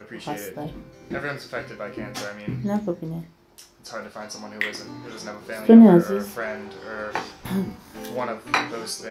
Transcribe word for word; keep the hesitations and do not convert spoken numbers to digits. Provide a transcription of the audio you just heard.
appreciate it. Everyone's affected by cancer. I mean, it's hard to find someone who isn't, who doesn't have a family member or a friend or one of those things.